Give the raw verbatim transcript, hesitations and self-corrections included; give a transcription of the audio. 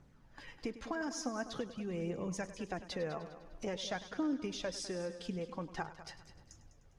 Des points sont attribués aux activateurs et à chacun des chasseurs qui les contactent.